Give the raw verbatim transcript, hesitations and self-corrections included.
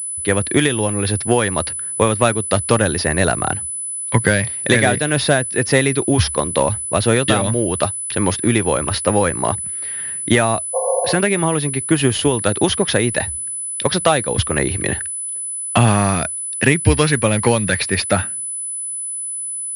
yliluonnolliset voimat voivat vaikuttaa todelliseen elämään. Okei. Okay, eli, eli käytännössä, että et se ei liity uskontoon, vaan se on jotain joo. muuta, semmoista ylivoimasta voimaa. Ja sen takia mä haluaisinkin kysyä sulta, että uskotko sä itse? Onko sä taikauskoinen ihminen? Uh, riippuu tosi paljon kontekstista.